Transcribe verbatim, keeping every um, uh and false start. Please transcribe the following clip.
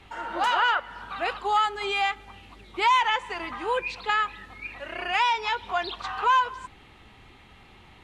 Гоп виконує Віра Сердючка, Реня Пончковська.